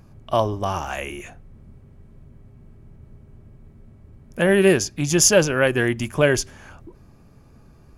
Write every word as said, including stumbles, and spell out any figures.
a lie. There it is. He just says it right there. He declares